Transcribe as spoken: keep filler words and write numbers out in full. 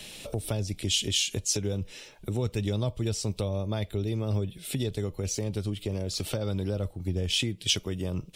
pofázik, és, és egyszerűen volt egy olyan nap, hogy azt mondta Michael Lehman, hogy figyeljetek, akkor ezt a jelentet úgy kéne először felvenni, hogy lerakunk ide egy sírt, és akkor egy ilyen